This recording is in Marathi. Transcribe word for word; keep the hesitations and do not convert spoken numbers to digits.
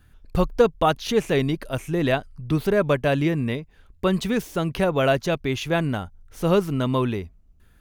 फक्त पाचशे सैनिक असलेल्या दुसऱ्या बटालियनने पंचवीस संख्याबळाच्या पेशव्यांना सहज नमवले.